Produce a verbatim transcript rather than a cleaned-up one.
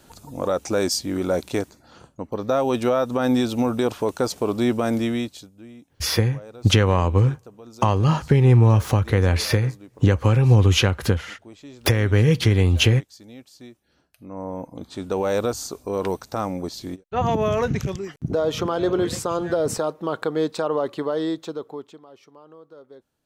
راتلی سي ولاکیت نو پر دا وجوهات باندې زموږ ډېر فوکس پر دوی باندې وي چې دوی ise cevabı Allah beni muvaffak ederse yaparım olacaktır. Tevbeye gelince نو چې د وایرس روکتام وشي. د شمالي بلوچستان د صحت محکمې چارواکي وایي چې د کوچي ماشومانو د